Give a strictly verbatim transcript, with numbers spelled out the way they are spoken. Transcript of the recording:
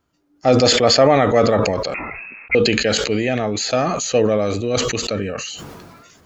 Es desplaçaven a quatre potes, tot i que es podien alçar sobre les dues posteriors.